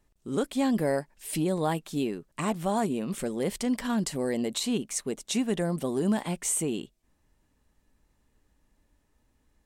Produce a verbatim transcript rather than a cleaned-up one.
Look younger, feel like you. Add volume for lift and contour in the cheeks with Juvederm Voluma X C.